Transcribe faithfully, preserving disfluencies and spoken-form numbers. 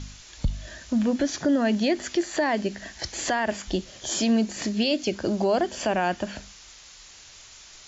Выпускной детский садик в Царский, Семицветик, город Саратов.